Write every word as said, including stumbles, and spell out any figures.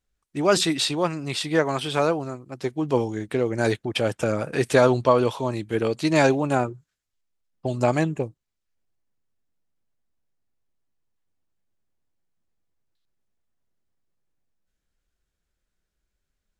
Igual si, si vos ni siquiera conocés a Dabu, no, no te culpo porque creo que nadie escucha esta, este álbum Pablo Honey, pero ¿tiene algún fundamento?